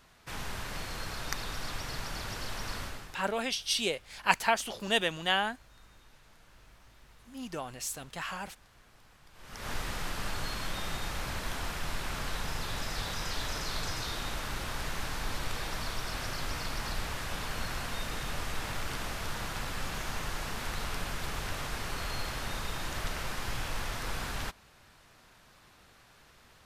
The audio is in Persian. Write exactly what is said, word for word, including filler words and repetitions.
پراهش چیه؟ از ترس تو خونه بمونن؟ میدانستم که حرف